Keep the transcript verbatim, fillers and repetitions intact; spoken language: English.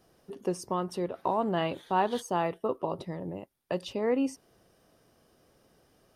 The sponsored all-night five-a-side football tournament, a charity